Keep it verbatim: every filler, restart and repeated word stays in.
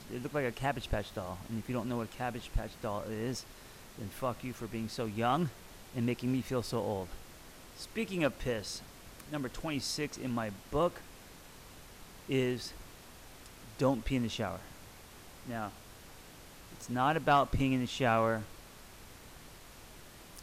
it looked like a Cabbage Patch doll. And if you don't know what a Cabbage Patch doll is, then fuck you for being so young and making me feel so old. Speaking of piss, number twenty-six in my book is don't pee in the shower. Now, it's not about peeing in the shower